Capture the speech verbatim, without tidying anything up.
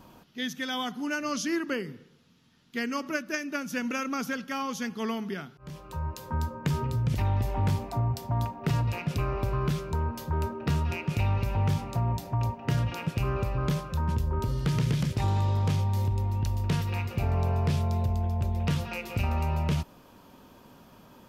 que es que la vacuna no sirve, que no pretendan sembrar más el caos en Colombia.